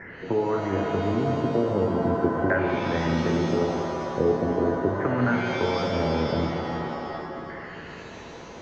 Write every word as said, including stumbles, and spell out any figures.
Por diversos municipios imputados en delitos contra las personas por